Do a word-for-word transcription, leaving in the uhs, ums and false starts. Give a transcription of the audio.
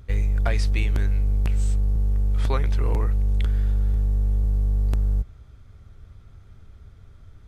a ice beam and f flamethrower.